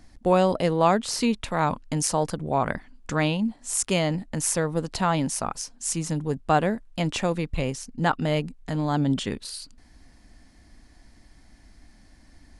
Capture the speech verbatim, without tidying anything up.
Boil a large sea trout in salted water. Drain, skin, and serve with Italian sauce, seasoned with butter, anchovy paste, nutmeg, and lemon juice.